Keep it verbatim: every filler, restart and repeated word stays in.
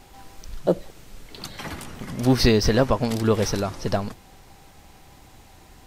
Hop. Vous, c'est celle-là, par contre, vous l'aurez celle-là, cette arme.